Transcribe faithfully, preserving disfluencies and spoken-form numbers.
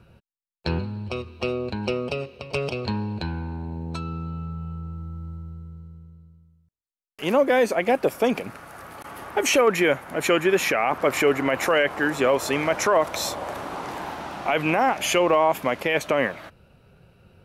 You know, guys, I got to thinking. I've showed you, I've showed you the shop. I've showed you my tractors. Y'all seen my trucks. I've not showed off my cast iron.